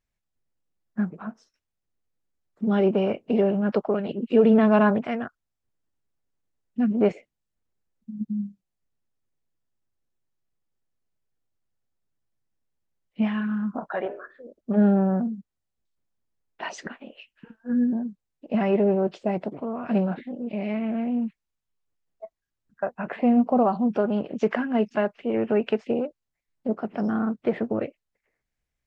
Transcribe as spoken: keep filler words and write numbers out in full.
なんか、泊まりでいろいろなところに寄りながらみたいな感じです。うん、いやー、わかります。うん、確かに。うん、いや、いろいろ行きたいところはありますね。なんか学生の頃は本当に時間がいっぱいあっていろいろ行けてよかったなーってすごい